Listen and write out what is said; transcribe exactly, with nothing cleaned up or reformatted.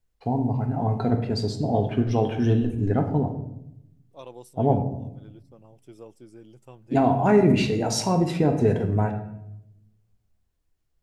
Şu anda hani Ankara piyasasında altı yüz altı yüz elli lira falan. Arabasına göre Ama muamele lütfen, altı yüz altı yüz elli tam ya değil. ayrı bir şey ya, sabit fiyat veririm ben.